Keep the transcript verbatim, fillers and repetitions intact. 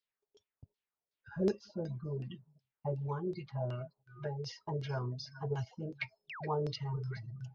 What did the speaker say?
Hurts So Good had one guitar, bass and drums and I think one tambourine.